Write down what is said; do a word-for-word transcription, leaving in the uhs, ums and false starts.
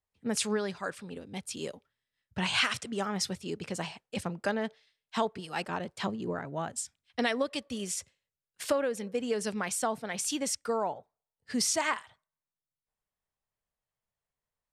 And that's really hard for me to admit to you. But I have to be honest with you because I, if I'm going to help you, I got to tell you where I was. And I look at these photos and videos of myself and I see this girl who's sad.